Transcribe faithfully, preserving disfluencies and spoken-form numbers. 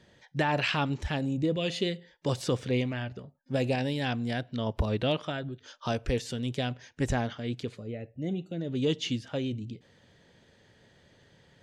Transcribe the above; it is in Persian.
در هم تنیده باشه با سفره مردم، وگرنه این امنیت ناپایدار خواهد بود. هایپرسونیک هم به تنهایی کفایت نمیکنه و یا چیزهای دیگه.